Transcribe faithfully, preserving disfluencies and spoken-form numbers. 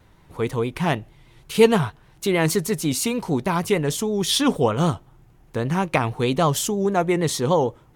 回头一看，天哪，竟然是自己辛苦搭建的树屋失火了。等他赶回到树屋那边的时候，